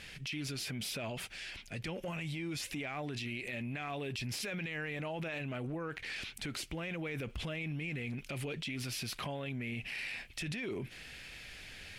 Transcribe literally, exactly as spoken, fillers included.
Jesus himself. I don't want to use theology and knowledge and seminary and all that in my work to explain away the plain meaning of what Jesus is calling me to do.